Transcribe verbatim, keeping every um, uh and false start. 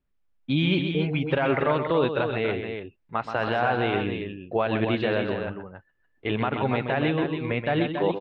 y un vitral roto detrás de él, más allá del cual brilla la luna. El marco metálico, metálico